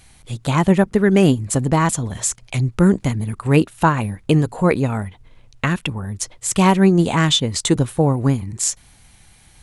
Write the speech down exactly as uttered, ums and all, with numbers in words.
They gathered up the remains of the basilisk and burnt them in a great fire in the courtyard, afterwards scattering the ashes to the four winds.